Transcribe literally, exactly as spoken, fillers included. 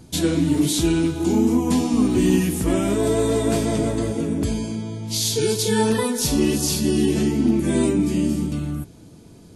生有时不离分，是这般凄情的你。